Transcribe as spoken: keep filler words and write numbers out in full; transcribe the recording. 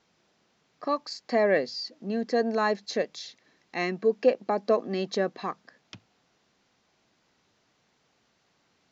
Cox Terrace Newton Life Church and Bukit Batok Nature Park